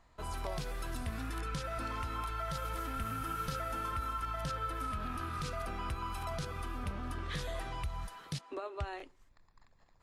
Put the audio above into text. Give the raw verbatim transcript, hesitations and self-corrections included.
Bye-bye.